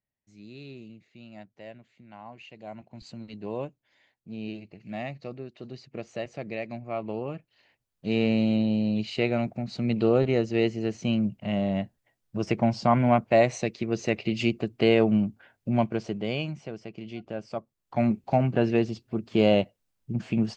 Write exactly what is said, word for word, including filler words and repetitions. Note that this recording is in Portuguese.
enfim, até no final chegar no consumidor e, né, todo, todo esse processo agrega um valor e chega no consumidor e às vezes assim é, você consome uma peça que você acredita ter um, uma procedência, você acredita só com, compra às vezes porque é, enfim,